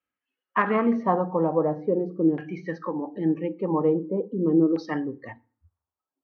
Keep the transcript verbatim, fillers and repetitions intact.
Ha realizado colaboraciones con artistas como Enrique Morente y Manolo Sanlúcar.